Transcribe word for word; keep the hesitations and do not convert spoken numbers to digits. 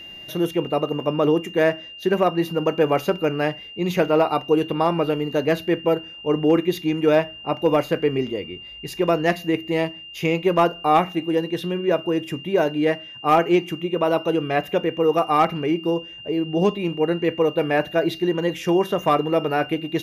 उसके मुताबिक मुकम्मल हो चुका है। सिर्फ आपने इस नंबर पे व्हाट्सएप करना है, इंशाअल्लाह आपको जो तमाम मज़ामीन का गेस्ट पेपर और बोर्ड की स्कीम जो है आपको व्हाट्सएप पे मिल जाएगी। इसके बाद नेक्स्ट देखते हैं छः के बाद आठ तारीख को, यानी कि इसमें भी आपको एक छुट्टी आ गई है। आठ एक छुट्टी के बाद आपका जो मैथ का पेपर होगा आठ मई को, बहुत ही इंपॉर्टेंट पेपर होता है मैथ का। इसके लिए मैंने एक शॉर्ट सा फार्मूला बना के कि किस